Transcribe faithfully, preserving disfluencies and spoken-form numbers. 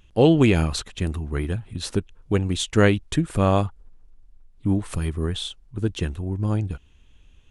All we ask, gentle reader, is that when we stray too far, you will favour us with a gentle reminder.